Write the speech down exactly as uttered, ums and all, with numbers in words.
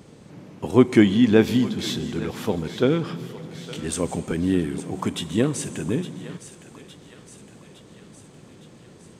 recueilli l'avis de, ce, de leurs formateurs, qui les ont accompagnés au quotidien cette année,